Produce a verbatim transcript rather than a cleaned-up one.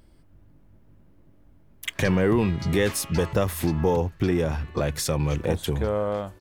Cameroon gets better football player like Samuel Eto'o.